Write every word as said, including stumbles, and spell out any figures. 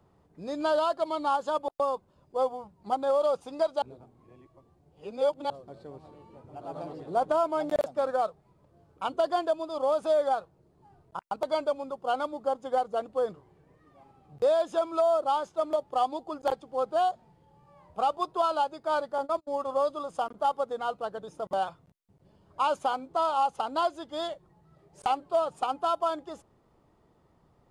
నిన్నగాక మన ఆశా మన ఎవరో సింగర్ లతా మంగేష్కర్ గారు, అంతకంటే ముందు రోసయ్య గారు, అంతకంటే ముందు ప్రణబ్ ముఖర్జీ గారు చనిపోయినారు. దేశంలో రాష్ట్రంలో ప్రముఖులు చచ్చిపోతే ప్రభుత్వాలు అధికారికంగా మూడు రోజులు సంతాప దినాలు ప్రకటిస్తాయా? ఆ సంతా ఆ సన్యాసికి సంతో సంతాపానికి